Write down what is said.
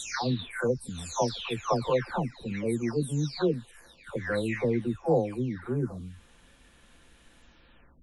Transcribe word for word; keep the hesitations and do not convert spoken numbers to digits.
Uncertain effects of psychotoxin may be hidden goods the very day before we brew them.